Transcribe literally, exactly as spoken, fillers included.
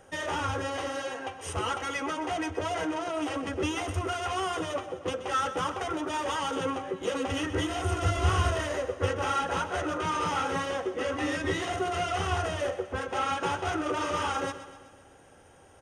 Sakali మంగని పోరను MBBS కావాలి పెద్ద డాక్టర్లు కావాలి ఎంబీబీఎస్ కావాలి పెద్ద డాక్టర్లు కావాలి ఎంబీబీఎస్ కావాలి పెద్ద డాక్టర్లు కావాలి